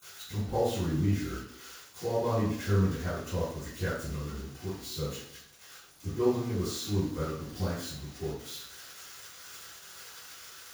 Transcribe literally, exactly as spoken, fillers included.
Compulsory leisure. Clawbonny determined to have a talk with the captain on an important subject. The building of a sloop out of the planks of the books.